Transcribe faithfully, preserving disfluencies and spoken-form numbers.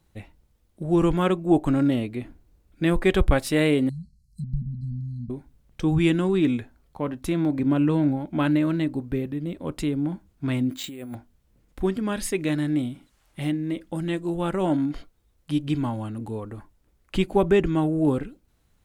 Wuoro mar guok noneg. Ne oketo pache ahinya to wiye nowil kod timo gima long'o mane onego bed ni otimo, ma en chiemo. Puonj mar sigana ni en ni onego warom gi gima wan godo. Kik wabed mawuor